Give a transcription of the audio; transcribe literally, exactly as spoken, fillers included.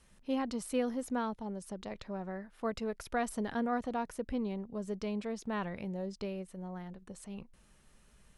He had to seal his mouth on the subject, however, for to express an unorthodox opinion was a dangerous matter in those days in the land of the saints.